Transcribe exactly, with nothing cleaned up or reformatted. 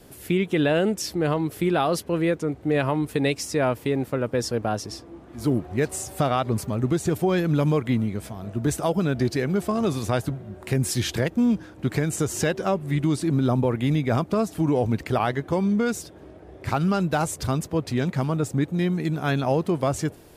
viel gelernt, wir haben viel ausprobiert und wir haben für nächstes Jahr auf jeden Fall eine bessere Basis. So, jetzt verrat uns mal. Du bist ja vorher im Lamborghini gefahren. Du bist auch in der D T M gefahren, also das heißt, du kennst die Strecken, du kennst das Setup, wie du es im Lamborghini gehabt hast, wo du auch mit klargekommen bist. Kann man das transportieren? Kann man das mitnehmen in ein Auto, was jetzt